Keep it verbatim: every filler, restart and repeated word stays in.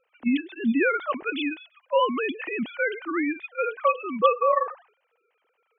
These Indian companies all maintained factories at Cox's Bazar.